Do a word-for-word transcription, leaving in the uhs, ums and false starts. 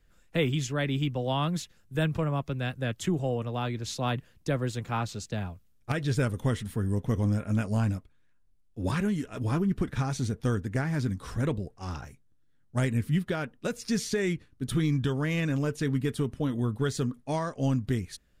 hey, he's ready, he belongs, then put him up in that, that two-hole and allow you to slide Devers and Casas down. I just have a question for you real quick on that on that lineup. Why don't you? Why would you put Casas at third? The guy has an incredible eye, right? And if you've got, let's just say between Duran and let's say we get to a point where Grissom are on base.